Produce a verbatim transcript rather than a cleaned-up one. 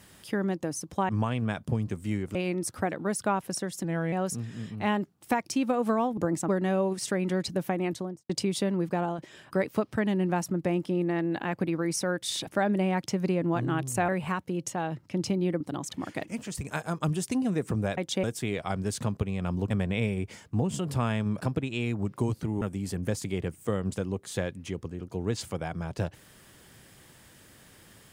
procurement, the supply mind map point of view, credit risk officer scenarios, mm-hmm. and Factiva overall brings. We're no stranger to the financial institution. We've got a great footprint in investment banking and equity research for M and A activity and whatnot. Mm. So very happy to continue to something else to market. Interesting. I, I'm just thinking of it from that. Let's say I'm this company and I'm looking at M and A. Most of the time, company A would go through one of these investigative firms that looks at geopolitical risk for that matter.